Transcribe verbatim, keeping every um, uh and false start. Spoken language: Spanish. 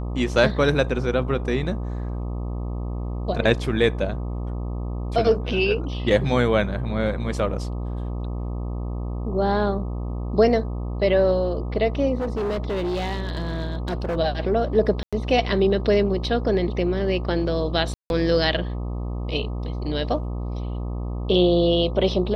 ¿Y sabes cuál es la tercera proteína? Trae ¿Cuál? chuleta. Chuleta. Ok, Y es muy buena, es muy, muy sabroso. wow. Bueno, pero creo que eso sí me atrevería a, a probarlo. Lo que pasa es que a mí me puede mucho con el tema de cuando vas a un lugar eh, pues, nuevo. Eh, por ejemplo,